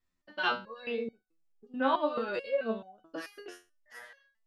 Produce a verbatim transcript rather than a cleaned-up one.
That boy. No, ew.